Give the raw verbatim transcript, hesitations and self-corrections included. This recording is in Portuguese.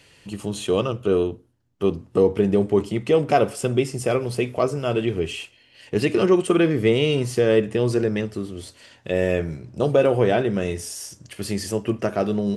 que funciona pra eu, pra eu, pra eu aprender um pouquinho. Porque, cara, sendo bem sincero, eu não sei quase nada de Rush. Eu sei que ele é um jogo de sobrevivência, ele tem uns elementos, é, não Battle Royale, mas, tipo assim, vocês são tudo tacados num